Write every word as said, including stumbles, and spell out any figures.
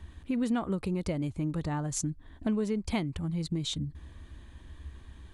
He was not looking at anything but Alison, and was intent on his mission.